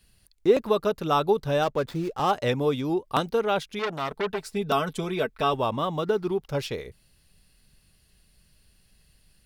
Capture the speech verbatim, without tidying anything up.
એક વખત લાગુ થયા પછી આ એમઓયુ આંતરરાષ્ટ્રીય નાર્કોટિક્સની દાણચોરી અટકાવવામાં મદદરૂપ થશે.